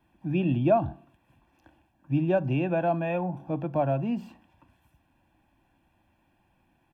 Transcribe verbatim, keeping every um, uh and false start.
vilja. Vilja det være med å håpe paradis?